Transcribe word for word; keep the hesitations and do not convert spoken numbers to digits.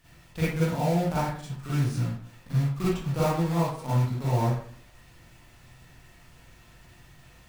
take them all back to prison, and put double locks on the door.